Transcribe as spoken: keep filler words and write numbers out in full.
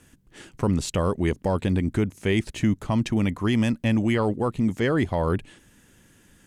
From the start, we have bargained in good faith to come to an agreement, and we are working very hard